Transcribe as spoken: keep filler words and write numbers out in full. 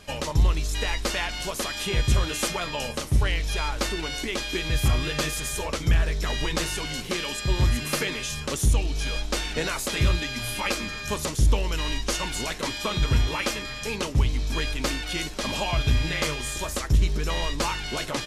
My money stacked fat, plus I can't turn the swell off. The franchise doing big business, I live this, it's automatic, I win this. So you hear those horns, you finished. A soldier, and I stay under you fighting. Plus I'm storming on you chumps like I'm thunder and lightning. Ain't no way you breaking me, kid, I'm harder than nails. Plus I keep it on lock like I'm